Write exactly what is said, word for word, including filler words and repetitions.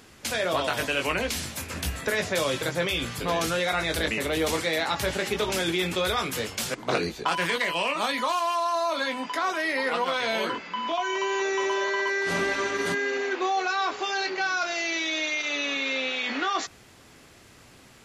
Pero... ¿Cuánta gente le pones? trece hoy, trece mil. No, no llegará ni a trece, creo yo, porque hace fresquito con el viento de Levante. Vale. Atención, que gol. ¡Hay gol en Cádiz, Robert! ¡Gol!